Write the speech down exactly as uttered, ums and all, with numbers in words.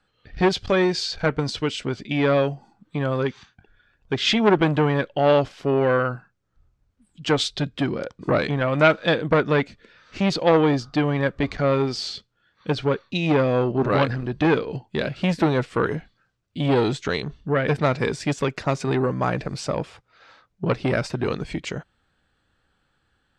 his place had been switched with Io. You know, like like she would have been doing it all for just to do it, right? You know, and that. But like he's always doing it because it's what Io would right. want him to do. Yeah, he's doing it for Io's dream, right? It's not his. He's like constantly remind himself what he has to do in the future.